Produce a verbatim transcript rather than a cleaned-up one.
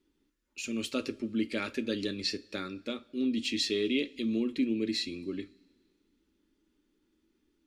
Sono state pubblicate dagli anni settanta undici serie e molti numeri singoli.